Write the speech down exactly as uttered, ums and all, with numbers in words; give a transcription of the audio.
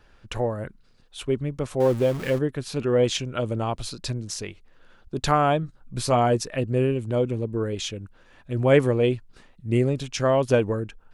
torrent, sweeping before them every consideration of an opposite tendency. The time, besides, admitted of no deliberation, and Waverley, kneeling to Charles Edward,